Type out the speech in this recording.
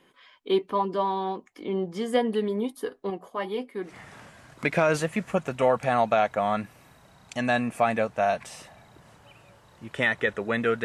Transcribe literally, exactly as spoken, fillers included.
Et pendant une dizaine de minutes, on croyait que... Because if you put the door panel back on and then find out that you can't get the window